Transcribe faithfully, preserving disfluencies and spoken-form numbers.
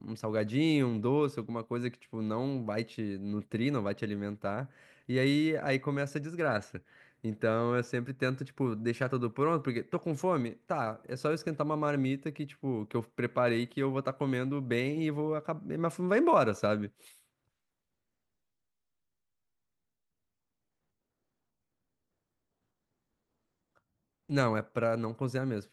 um salgadinho, um doce, alguma coisa que, tipo, não vai te nutrir, não vai te alimentar. E aí, aí começa a desgraça. Então eu sempre tento, tipo, deixar tudo pronto, porque tô com fome? Tá, é só eu esquentar uma marmita que, tipo, que eu preparei que eu vou estar comendo bem e vou acabar, minha fome vai embora, sabe? Não, é pra não cozinhar mesmo.